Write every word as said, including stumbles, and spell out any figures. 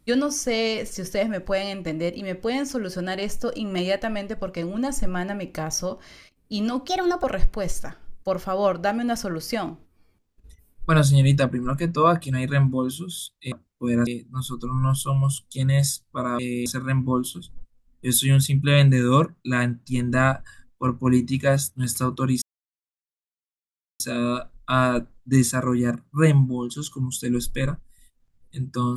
Yo no sé si ustedes me pueden entender y me pueden solucionar esto inmediatamente porque en una semana me caso y no quiero una por respuesta. Por favor, dame una solución. Bueno, señorita, primero que todo, aquí no hay reembolsos. Eh, poder hacer- nosotros no somos quienes para eh, hacer reembolsos. Yo soy un simple vendedor. La tienda por políticas no está autorizada a desarrollar reembolsos como usted lo espera. Entonces,